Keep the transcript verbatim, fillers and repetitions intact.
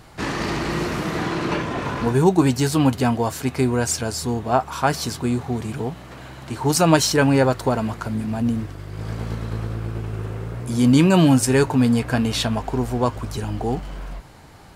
Mu bihugu bigize umuryango wa Afrika y'Uburasirazuba hashyizweho ihuriro rihuza amashyirahamwe y'abatwara amakamyo manini. Iyi ni imwe mu nzira yo kumenyekanisha amakuru vuba kugira ngo